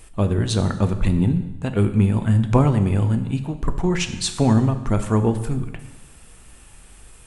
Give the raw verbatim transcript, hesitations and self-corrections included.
Others are of opinion that oatmeal and barley meal in equal proportions form a preferable food.